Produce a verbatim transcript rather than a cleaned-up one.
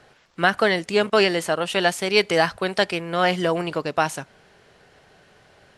Más con el tiempo y el desarrollo de la serie te das cuenta que no es lo único que pasa.